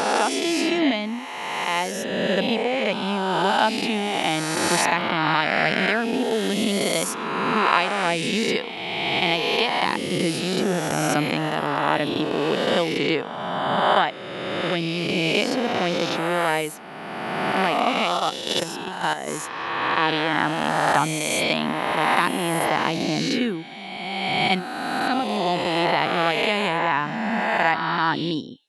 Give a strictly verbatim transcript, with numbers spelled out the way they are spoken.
just human as people you look up to and respect and admire, right? And there are people listening to this who idolize you too. And I get that because you have something that a lot of people would kill to do. But when you get to the point that you realize, like, okay, look, just because Abby or Emily have done this thing, like, that means that I can too. And some of you won't believe that. You're like, yeah, yeah, yeah, but not me.